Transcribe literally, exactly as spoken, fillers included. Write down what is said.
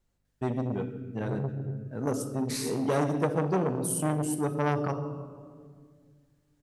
Ve bilmiyorum. Yani e, nasıl diyeyim? E, Gelgit yapabilirim ama suyun üstüne falan kalk.